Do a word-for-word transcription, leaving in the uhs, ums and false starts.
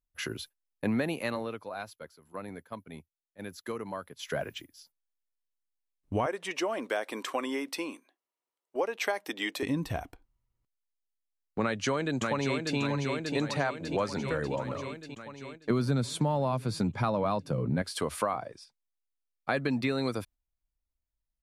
and many analytical aspects of running the company and its go-to-market strategies. Why did you join back in twenty eighteen? What attracted you to Intapp? When I joined in twenty eighteen, Intapp wasn't very well known. It was in a small office in Palo Alto next to a Fry's. I had been dealing with a